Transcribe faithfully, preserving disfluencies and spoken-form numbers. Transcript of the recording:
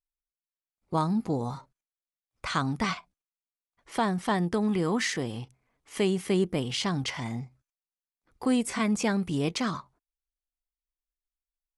王勃，唐代。泛泛东流水，霏霏北上尘。归餐将别照，